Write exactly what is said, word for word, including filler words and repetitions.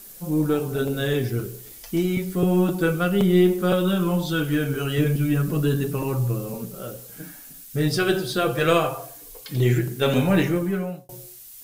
Couleur de neige, il faut te marier par devant ce vieux mûrier. Je ne me souviens pas des, des paroles, pardon. Mais il savait tout ça. Puis alors, les, d'un moment, il jouait au violon.